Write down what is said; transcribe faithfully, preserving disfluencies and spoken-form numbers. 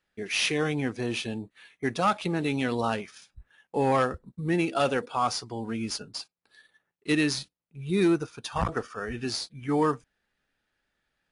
you're sharing your vision, you're documenting your life, or many other possible reasons. It is you, the photographer. It is your